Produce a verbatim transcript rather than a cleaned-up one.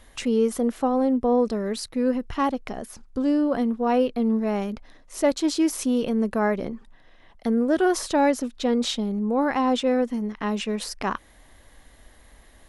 Trees and fallen boulders grew hepaticas, blue and white and red, such as you see in the garden, and little stars of gentian more azure than the azure sky.